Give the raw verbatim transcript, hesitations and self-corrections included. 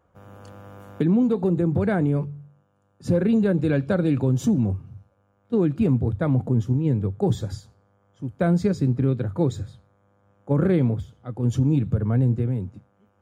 El mundo contemporáneo se rinde ante el altar del consumo. Todo el tiempo estamos consumiendo cosas, sustancias entre otras cosas. Corremos a consumir permanentemente.